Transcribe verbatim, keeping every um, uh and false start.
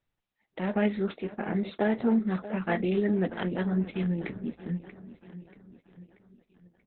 Dabei sucht die Veranstaltung nach Parallelen mit anderen Themengebieten.